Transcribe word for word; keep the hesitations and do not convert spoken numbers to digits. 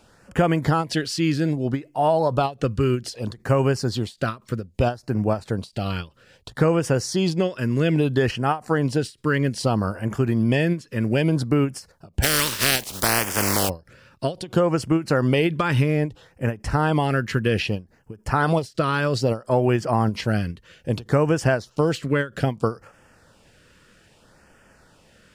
Coming concert season will be all about the boots, and Tecovas is your stop for the best in Western style. Tecovas has seasonal and limited edition offerings this spring and summer, including men's and women's boots, apparel, hats, bags, and more. All Tecovas boots are made by hand in a time-honored tradition with timeless styles that are always on trend. And Tecovas has first wear comfort